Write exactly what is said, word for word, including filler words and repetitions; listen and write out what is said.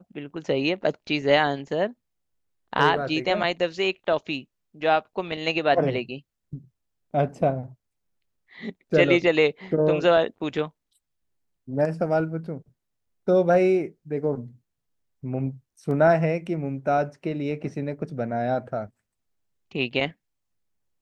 बिल्कुल सही है, पच्चीस है आंसर। सही आप बात है जीते क्या? हमारी तरफ से एक टॉफी, जो आपको मिलने के बाद अरे, मिलेगी। अच्छा। चलो चलिए चलिए, तो तुम सवाल पूछो। मैं सवाल पूछूं। तो भाई देखो, मुम सुना है कि मुमताज के लिए किसी ने कुछ बनाया था। ठीक है।